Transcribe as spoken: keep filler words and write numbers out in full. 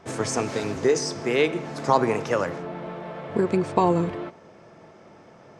For something this big, it's probably gonna kill her. We're being followed.